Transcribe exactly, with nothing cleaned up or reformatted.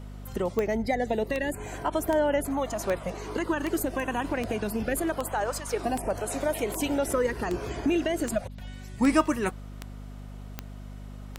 Juegan ya las baloteras, apostadores, mucha suerte. Recuerde que usted puede ganar cuarenta y dos mil veces el apostado si acierta las cuatro cifras y el signo zodiacal. Mil veces lo... Juega por el